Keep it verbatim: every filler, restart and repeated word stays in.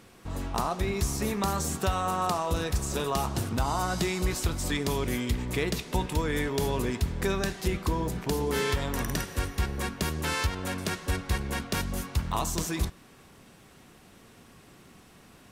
Aby si ma stále chcela, nádej mi v srdci horí, keď po tvojej vôli kvety kupujem. A slzy